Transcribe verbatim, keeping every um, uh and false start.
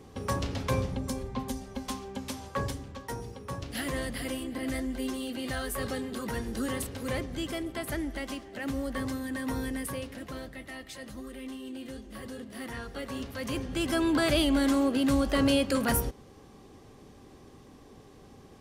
धराधरेन्द्र नन्दिनी विलास बन्धु बन्धुरस्फुरद्दिगन्त सन्तति प्रमोदमान मानसे कृपा कटाक्ष धोरणी निरुद्ध दुर्धरापदी क्वचिद्दिगम्बरे मनो विनोतमेतु वस्तु